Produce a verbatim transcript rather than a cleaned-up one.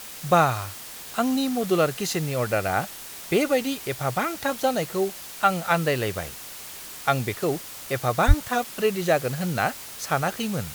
बा! आंनि मडुलार किचेननि अर्डारआ बेबायदि एफाबां थाब जानायखौ आं आन्दायलायबाय। आं बेखौ एफाबां थाब रेडि जागोन होन्ना सानाखैमोन!